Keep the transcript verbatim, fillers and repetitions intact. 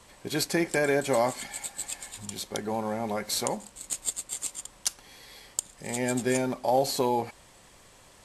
But just take that edge off just by going around like so. And then also